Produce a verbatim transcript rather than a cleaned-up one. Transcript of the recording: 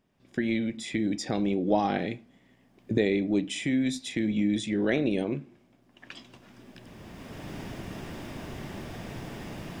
for you to tell me why they would choose to use uranium